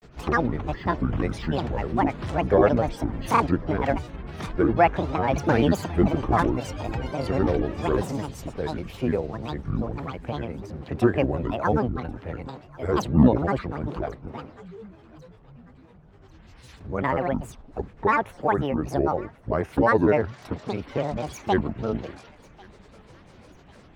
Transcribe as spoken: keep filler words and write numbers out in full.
regardless of subject matter, they recognize things in the Congress, so they know residents that they feel when they do the right things, particularly when they own the right thing. It has real emotional impact. When I was about four years old, my father took me to his favorite movie.